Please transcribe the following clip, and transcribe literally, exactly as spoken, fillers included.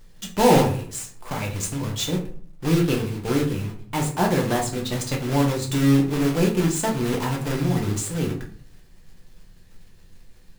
"Boys," cried his lordship, winking and blinking, as other less majestic mortals do when awakened suddenly out of their morning sleep.